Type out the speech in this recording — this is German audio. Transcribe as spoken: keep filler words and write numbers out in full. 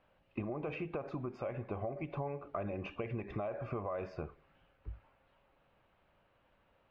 Im Unterschied dazu bezeichnete Honky Tonk eine entsprechende Kneipe für Weiße.